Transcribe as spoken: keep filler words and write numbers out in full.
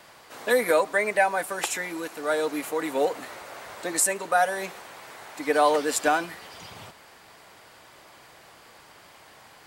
There you go, bringing down my first tree with the Ryobi forty volt. Took a single battery to get all of this done.